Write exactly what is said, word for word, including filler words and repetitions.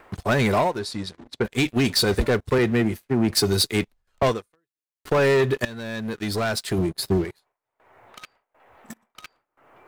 playing it all this season. It's been eight weeks. I think I've played maybe three weeks of this eight. Oh, the first played, and then these last two weeks, three weeks.